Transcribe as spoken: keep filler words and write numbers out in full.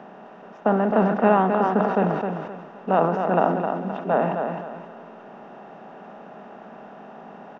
استنى، انت بتتكلم عن قصة فيلم. لا بس لا لا مش لاقيها.